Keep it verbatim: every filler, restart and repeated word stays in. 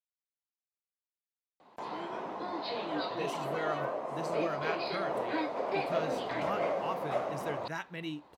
This is where I'm, this is where I'm at currently, because not often is there that many